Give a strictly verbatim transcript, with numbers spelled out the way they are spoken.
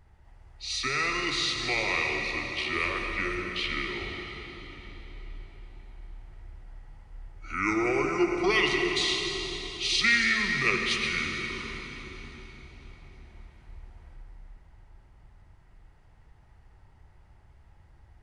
Santa smiles at Jack and Jill. Here are your presents. See you next year.